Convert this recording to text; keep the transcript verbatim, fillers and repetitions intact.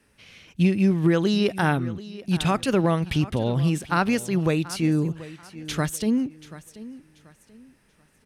You you really um you talk to the wrong people. He's obviously way too trusting.